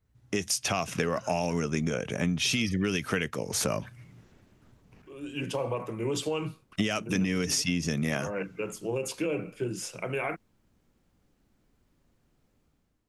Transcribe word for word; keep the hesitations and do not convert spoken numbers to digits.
it's tough. They were all really good, and she's really critical. So you're talking about the newest one? Yep, the newest season. Yeah. All right, that's well, that's good because I mean I.